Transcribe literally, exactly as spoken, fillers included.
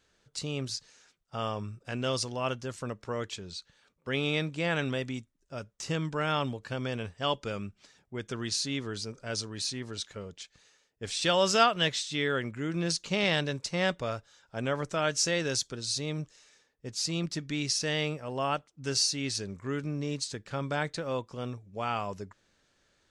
teams um, and knows a lot of different approaches. Bringing in Gannon, maybe uh, Tim Brown will come in and help him with the receivers as a receivers coach. If Shell is out next year and Gruden is canned in Tampa, I never thought I'd say this, but it seemed it seemed to be saying a lot this season. Gruden needs to come back to Oakland. Wow, the